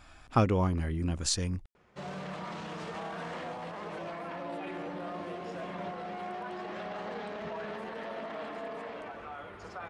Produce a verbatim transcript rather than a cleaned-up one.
How do I know you never sing?